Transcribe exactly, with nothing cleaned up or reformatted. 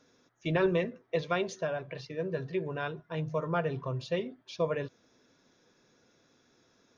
Finalment, es va instar al president del tribunal a informar el Consell sobre els fets.